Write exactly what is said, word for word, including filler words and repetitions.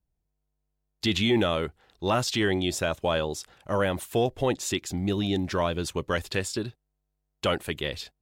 Did you know, last year in New South Wales, around four point six million drivers were breath tested? Don't forget,